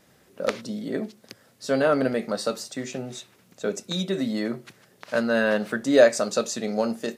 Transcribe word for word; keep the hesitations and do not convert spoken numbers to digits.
of du. So now I'm going to make my substitutions. So it's e to the u, and then for dx I'm substituting one fifth